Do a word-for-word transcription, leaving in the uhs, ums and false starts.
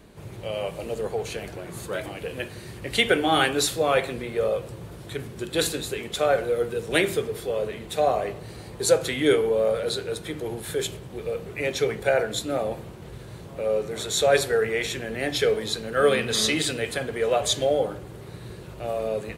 uh, another whole shank length right. behind it. And, and keep in mind, this fly can be, uh, could, the distance that you tie, or the length of the fly that you tie, is up to you. Uh, as, as people who fished uh, anchovy patterns know, uh, there's a size variation in anchovies, and early mm-hmm. in the season they tend to be a lot smaller. Uh, the,